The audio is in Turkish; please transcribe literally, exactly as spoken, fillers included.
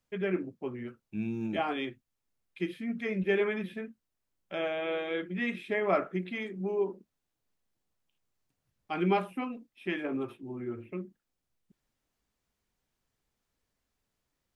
ederim bu konuyu. Hmm. Yani kesinlikle incelemelisin. Ee, bir de şey var. Peki bu animasyon şeyleri nasıl buluyorsun?